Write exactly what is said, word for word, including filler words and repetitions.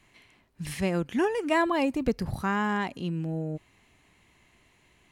ועוד לא לגמרי הייתי בטוחה אם הוא